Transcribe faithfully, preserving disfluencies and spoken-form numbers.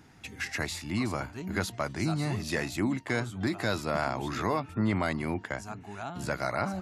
Шчасліва гаспадыня, зязюлька ды каза ўжо не манюка. За гара